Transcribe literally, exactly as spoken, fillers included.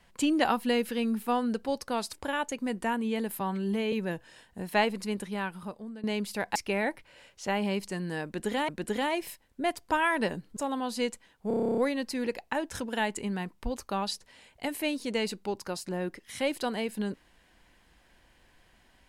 Tiende aflevering van de podcast praat ik met Danielle van Leeuwen, een vijfentwintigjarige onderneemster uit Kerk. Zij heeft een bedrijf, bedrijf met paarden. Wat het allemaal zit, hoor je natuurlijk uitgebreid in mijn podcast. En vind je deze podcast leuk? Geef dan even een